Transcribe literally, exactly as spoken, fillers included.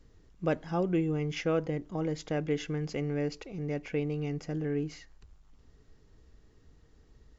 But how do you ensure that all establishments invest in their training and salaries?